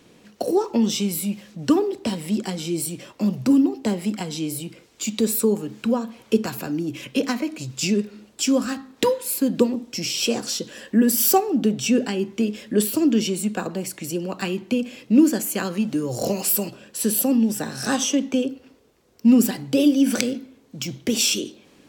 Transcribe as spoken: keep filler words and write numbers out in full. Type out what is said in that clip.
Crois en Jésus, donne ta vie à Jésus. En donnant ta vie à Jésus, tu te sauves toi et ta famille. Et avec Dieu, tu auras tout ce dont tu cherches. Le sang de Dieu a été, le sang de Jésus, pardon, excusez-moi, a été, nous a servi de rançon. Ce sang nous a rachetés, nous a délivrés du péché.